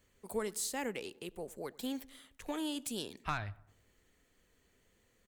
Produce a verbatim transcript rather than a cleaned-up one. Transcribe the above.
Recorded Saturday, April fourteenth, twenty eighteen. Hi.